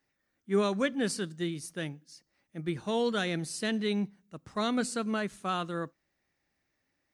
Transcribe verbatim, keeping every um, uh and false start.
You are witness of these things, and behold, I am sending the promise of my Father